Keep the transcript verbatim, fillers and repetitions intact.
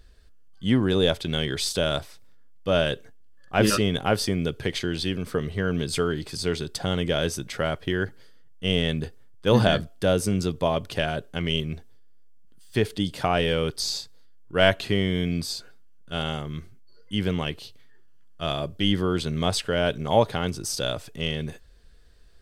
you really have to know your stuff. But I've yeah. seen I've seen the pictures even from here in Missouri, because there's a ton of guys that trap here, and they'll mm-hmm. have dozens of bobcat. I mean, fifty coyotes, raccoons, um, even like uh, beavers and muskrat and all kinds of stuff. And